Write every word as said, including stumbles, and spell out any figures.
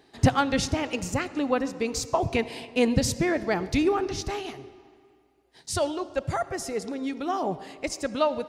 to understand exactly what is being spoken in the spirit realm. Do you understand? So Luke, the purpose is when you blow, it's to blow with